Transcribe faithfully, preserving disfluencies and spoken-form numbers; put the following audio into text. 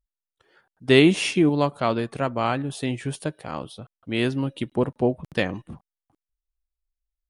Deixe o local de trabalho sem justa causa, mesmo que por pouco tempo.